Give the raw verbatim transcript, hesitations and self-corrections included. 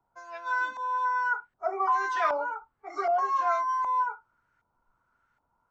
I'm going to choke. I'm going to choke.